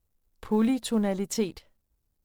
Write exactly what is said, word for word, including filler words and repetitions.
Polytonalitet